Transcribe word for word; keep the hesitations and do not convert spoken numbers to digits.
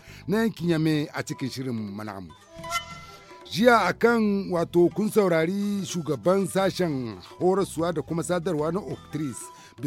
na yankin Yame a cikin shirin manamu. Jiya akan wato kun saurari shugaban sashen horaswa da kuma sadarwa na Octris